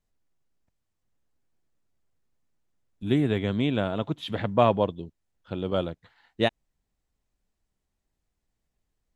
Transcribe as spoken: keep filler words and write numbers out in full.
ليه؟ ده جميلة، انا كنتش بحبها برضو. خلي بالك. يعني